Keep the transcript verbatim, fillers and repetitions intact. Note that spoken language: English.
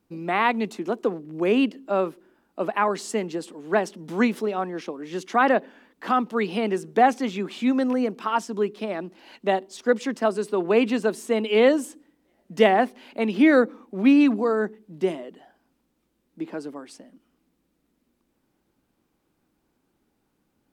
magnitude, let the weight of, of our sin just rest briefly on your shoulders. Just try to comprehend as best as you humanly and possibly can that Scripture tells us the wages of sin is death, and here we were dead because of our sin.